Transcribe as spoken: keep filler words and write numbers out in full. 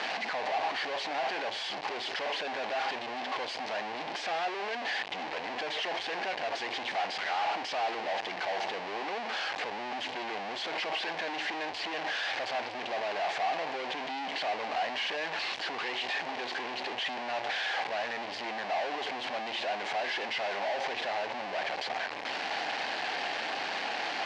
die Kauf abgeschlossen hatte. Das Jobcenter dachte, die Mietkosten seien Mietzahlungen. Die übernimmt das Jobcenter. Tatsächlich waren es Ratenzahlungen auf den Kauf der Wohnung. Vermögensbildung muss das Jobcenter nicht finanzieren. Das hat es mittlerweile erfahren und wollte die Zahlung einstellen. Zu Recht, wie das Gericht entschieden hat, weil nämlich sehenden Auges muss man nicht eine falsche Entscheidung aufrechterhalten und weiterzahlen.